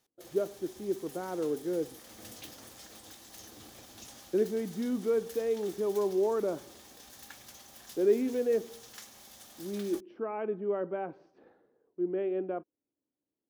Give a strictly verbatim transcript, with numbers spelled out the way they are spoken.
just to see if we're bad or we're good. And if we do good things, he'll reward us. That even if we try to do our best, we may end up